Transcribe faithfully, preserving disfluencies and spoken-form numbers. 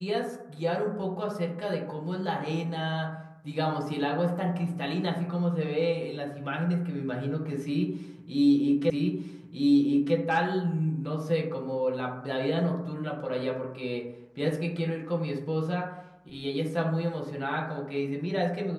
¿Podrías guiar un poco acerca de cómo es la arena? Digamos, si el agua es tan cristalina, así como se ve en las imágenes, que me imagino que sí, y, y que sí, y, y qué tal, no sé, como la, la vida nocturna por allá, porque fíjate que quiero ir con mi esposa y ella está muy emocionada, como que dice, mira, es que me